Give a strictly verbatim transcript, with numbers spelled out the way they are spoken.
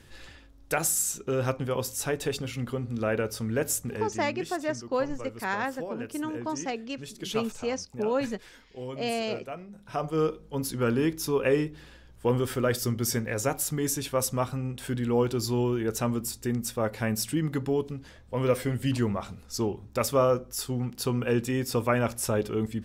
Das äh, hatten wir aus zeittechnischen Gründen leider zum letzten L D consegue nicht fazer as coisas de casa, como que não consegue vencer as coisas. Ja. Und äh, äh, dann haben wir uns überlegt, so, ey, wollen wir vielleicht so ein bisschen ersatzmäßig was machen für die Leute, so, jetzt haben wir denen zwar keinen Stream geboten, wollen wir dafür ein Video machen. So, das war zum, zum L D, zur Weihnachtszeit irgendwie